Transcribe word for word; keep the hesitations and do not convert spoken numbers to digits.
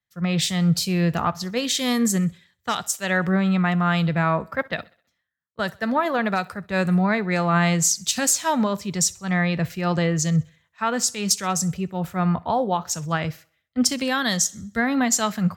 information to the observations and thoughts that are brewing in my mind about crypto. Look, the more I learn about crypto, the more I realize just how multidisciplinary the field is and how the space draws in people from all walks of life. And to be honest, burying myself in